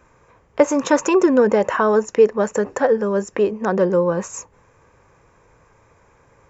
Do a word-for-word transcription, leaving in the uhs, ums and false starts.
It's interesting to note that Tower's bid was the third lowest bid, not the lowest.